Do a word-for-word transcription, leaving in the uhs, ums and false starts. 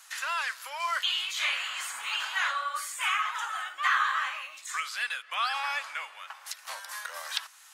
Time for E J's Reno Saturday Night. Presented by no one. Oh my gosh.